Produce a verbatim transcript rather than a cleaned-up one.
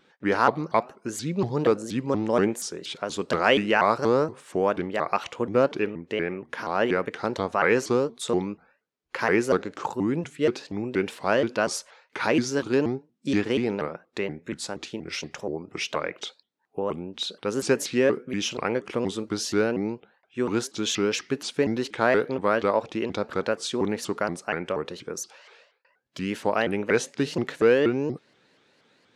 Wir haben ab siebenhundertsiebenundneunzig, also drei Jahre vor dem Jahr achthundert, in dem Karl ja bekannterweise zum Kaiser gekrönt wird, nun den Fall, dass Kaiserin Irene den byzantinischen Thron besteigt. Und das ist jetzt hier, wie schon angeklungen, so ein bisschen juristische Spitzfindigkeiten, weil da auch die Interpretation nicht so ganz eindeutig ist. Die vor allen Dingen westlichen Quellen